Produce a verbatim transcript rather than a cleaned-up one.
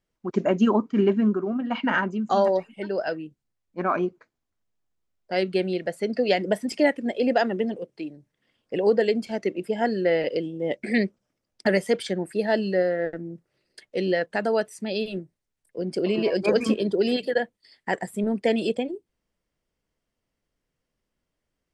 وتبقى دي اوضه الليفنج روم اللي احنا قاعدين فيها اه دايما. حلو قوي. ايه رايك؟ طيب جميل. بس انتوا يعني بس انت كده هتتنقلي بقى ما بين الاوضتين. الاوضه اللي انت هتبقي فيها ال ال الريسبشن وفيها ال ال بتاع دوت اسمها ايه؟ وانت قولي لي انت الليفنج قلتي انت قولي لي كده هتقسميهم تاني ايه تاني؟